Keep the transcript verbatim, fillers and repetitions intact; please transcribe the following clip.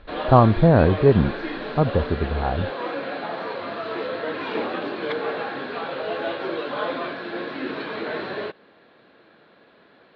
Tom Perry didn't, objected the guide.